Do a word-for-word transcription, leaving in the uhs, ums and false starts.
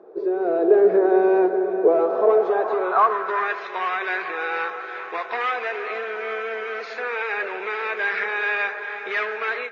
وأخرجت الأرض أثقالها وقال الإنسان ما لها يومئذ